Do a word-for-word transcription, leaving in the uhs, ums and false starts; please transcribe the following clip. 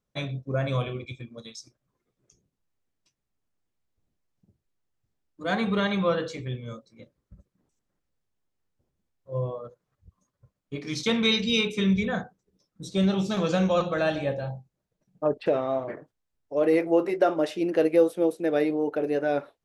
पुरानी हॉलीवुड की फिल्मों जैसी। पुरानी पुरानी बहुत अच्छी फिल्में होती है। और ये क्रिश्चियन बेल की एक फिल्म थी ना, उसके अंदर उसने वजन बहुत बढ़ा लिया था। अच्छा, और एक वो थी द मशीन करके, उसमें उसने भाई वो कर दिया था,